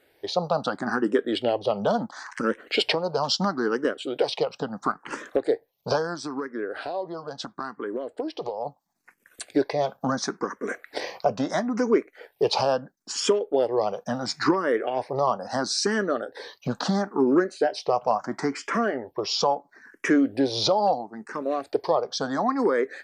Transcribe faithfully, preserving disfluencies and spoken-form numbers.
Sometimes I can hardly get these knobs undone. Just turn it down snugly like that, so the dust cap's good in front. Okay, there's the regulator. How do you rinse it properly? Well, first of all, you can't rinse it properly. At the end of the week, it's had salt water on it, and it's dried off and on. It has sand on it. You can't rinse that stuff off. It takes time for salt to dissolve and come off the product. So the only way